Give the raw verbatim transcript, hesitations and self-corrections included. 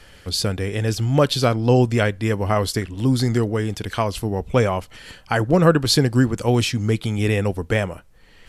on Sunday. And as much as I loathe the idea of Ohio State losing their way into the college football playoff, I one hundred percent agree with O S U making it in over Bama.